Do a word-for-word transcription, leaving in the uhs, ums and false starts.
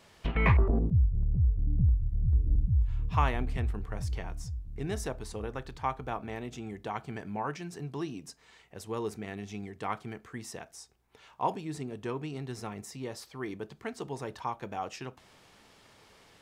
Hi, I'm Ken from Presscats. In this episode, I'd like to talk about managing your document margins and bleeds, as well as managing your document presets. I'll be using Adobe InDesign C S three, but the principles I talk about should apply.